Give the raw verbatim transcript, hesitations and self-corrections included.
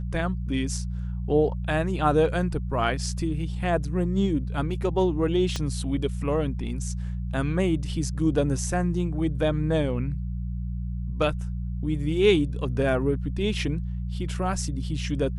Templis or any other enterprise, still he had renewed amicable relations with the Florentines and made his good understanding with them known. But with the aid of their reputation, he trusted he should at